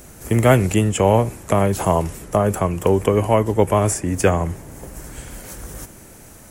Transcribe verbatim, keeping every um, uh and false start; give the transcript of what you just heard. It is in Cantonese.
點解唔見咗大潭大潭道對開嗰個巴士站？